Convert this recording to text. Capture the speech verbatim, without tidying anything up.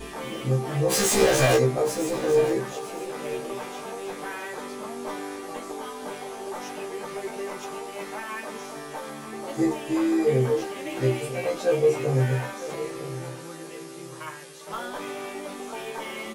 No, no sé si las hay, no sé si las hay. ¿Qué, qué, de qué están hechas básicamente?